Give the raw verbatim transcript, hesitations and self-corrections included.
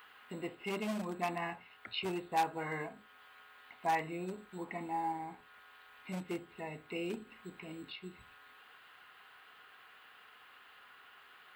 in the setting, we're gonna choose our value. We're gonna, since it's a date, we can choose